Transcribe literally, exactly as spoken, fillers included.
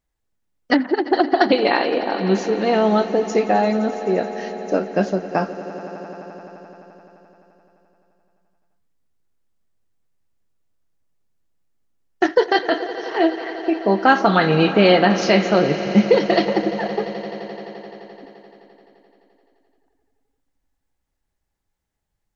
いやいや、娘はまた違いますよ。そっかそっか。結構お母様に似てらっしゃいそうですね。